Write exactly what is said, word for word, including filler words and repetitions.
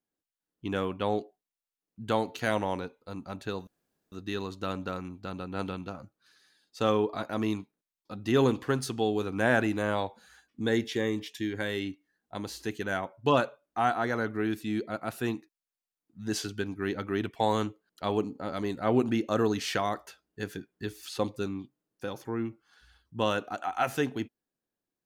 you know, don't don't count on it un, until the deal is done, done, done, done, done, done, done. So, I, I mean, a deal in principle with a natty now may change to, hey, I'm going to stick it out. But I, I got to agree with you. I, I think this has been agreed, agreed upon. I wouldn't, I mean, I wouldn't be utterly shocked if it, if something fell through. But I, I think we